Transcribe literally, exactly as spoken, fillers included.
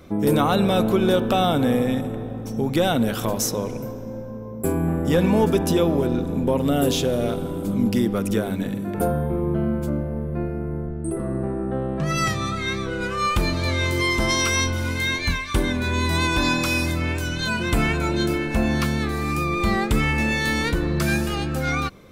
ينعلم كل قاني وقاني خاصر ينمو بتيول برناشة مقيبة قاني